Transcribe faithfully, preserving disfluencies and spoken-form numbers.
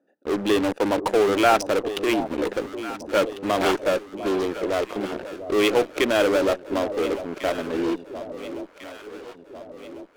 och bli någon form av korrläsare på krim liksom. För att man vill att du är så välkommen. Och i hockeyn är det väl att man får liksom fram en elit.